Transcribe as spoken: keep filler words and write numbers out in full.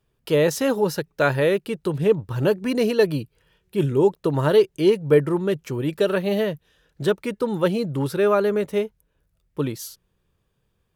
कैसे हो सकता है कि तुम्हें भनक भी नहीं लगी कि लोग तुम्हारे एक बेडरूम में चोरी कर रहे हैं, जबकि तुम वहीं दूसरे वाले में थे? पुलिस